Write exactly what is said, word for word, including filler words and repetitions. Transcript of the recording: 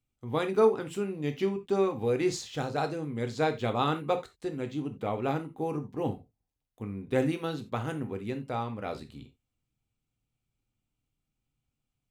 وۄں گوٚو، أمۍ سُنٛد نیٚچُو تہٕ وٲرِث شہزادٕ مرزا جوان بخت تہٕ نجیب الدولہ ہن کوٚر برٛونٛہہ کُن دہلی منٛز بَہن ؤرِین تام رازٕگی۔